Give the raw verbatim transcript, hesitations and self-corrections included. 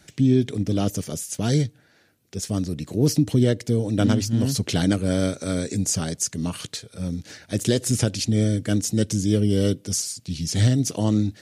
spielt und The Last of Us zwei. Das waren so die großen Projekte und dann mhm. habe ich noch so kleinere äh, Insights gemacht. Ähm, als letztes hatte ich eine ganz nette Serie, das die hieß Hands On.